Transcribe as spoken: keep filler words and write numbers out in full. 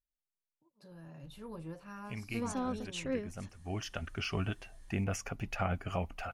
Im Gegenteil, steht der gesamte Wohlstand geschuldet, den das Kapital geraubt hat.